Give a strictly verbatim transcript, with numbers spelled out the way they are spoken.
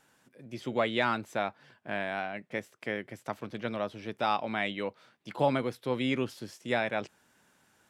disuguaglianza eh, che, che- che sta fronteggiando la società, o meglio, di come questo virus stia in realtà